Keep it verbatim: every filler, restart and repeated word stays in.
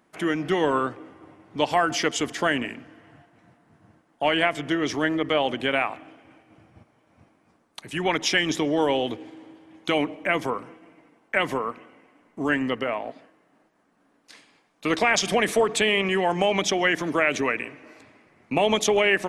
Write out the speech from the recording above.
to endure the hardships of training. All you have to do is ring the bell to get out. If you want to change the world, don't ever, ever ring the bell. To the class of twenty fourteen, you are moments away from graduating, moments away from